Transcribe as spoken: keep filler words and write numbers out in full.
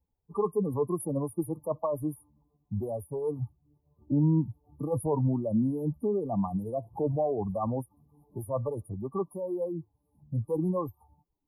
Yo creo que nosotros tenemos que ser capaces de hacer un reformulamiento de la manera como abordamos esas brechas. Yo creo que ahí hay, en términos